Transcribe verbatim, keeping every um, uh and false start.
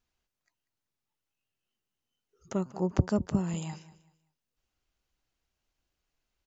покупка пая